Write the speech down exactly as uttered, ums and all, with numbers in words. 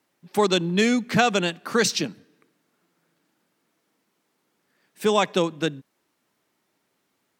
for the new covenant Christian. I feel like the, the